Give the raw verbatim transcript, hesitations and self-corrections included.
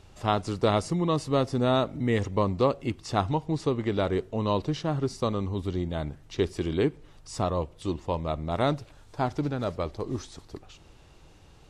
Fajrda münasibətine Mehrbanda İbtihmaq müsabiqələri on altı şəhristanın huzuru ilə keçirilib. Sarab, Zulfa və Mərənd tərtibdən əvvəl ta üç çıxdılar.